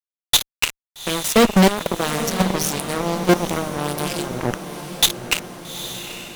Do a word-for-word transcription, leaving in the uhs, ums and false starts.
Ensi egi n'eyokubanza kuziihamu ebiri omu mwanya ahaiguru.